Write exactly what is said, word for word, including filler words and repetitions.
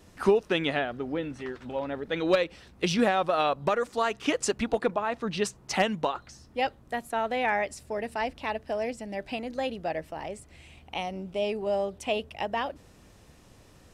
cool thing you have, the wind's here blowing everything away, is you have uh, butterfly kits that people can buy for just ten bucks. Yep, that's all they are. It's four to five caterpillars, and they're painted lady butterflies, and they will take about